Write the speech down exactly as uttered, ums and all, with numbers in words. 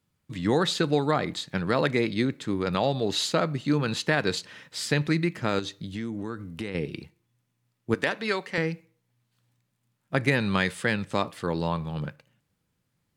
your civil rights and relegate you to an almost subhuman status simply because you were gay. Would that be okay? Again, my friend thought for a long moment.